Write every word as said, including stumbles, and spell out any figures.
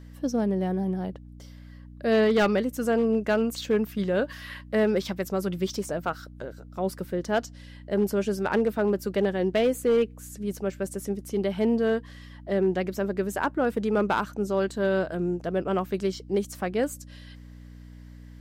für so eine Lerneinheit? Äh, ja, um ehrlich zu sein, ganz schön viele. Ähm, ich habe jetzt mal so die wichtigsten einfach äh, rausgefiltert. Ähm, zum Beispiel sind wir angefangen mit so generellen Basics, wie zum Beispiel das Desinfizieren der Hände. Ähm, da gibt es einfach gewisse Abläufe, die man beachten sollte, ähm, damit man auch wirklich nichts vergisst.